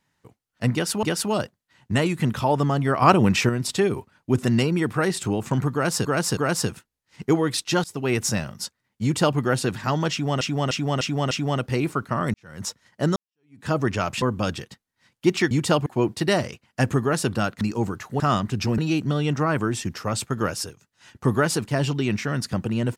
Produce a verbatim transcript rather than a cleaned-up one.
And guess what? Guess what? Now you can call them on your auto insurance too with the Name Your Price tool from Progressive. Progressive. Progressive. It works just the way it sounds. You tell Progressive how much you want to, you want to, you want to, you want to, you want to pay for car insurance, and they'll show you coverage options or budget. Get your You Tell quote today at Progressive dot com. The over twenty to join the eight million drivers who trust Progressive. Progressive Casualty Insurance Company and